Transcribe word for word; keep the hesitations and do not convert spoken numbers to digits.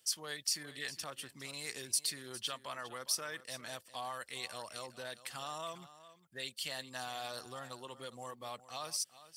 best way to get in touch with me is to jump on our website, m f r a l l dot com. They can uh, learn a little bit more about us.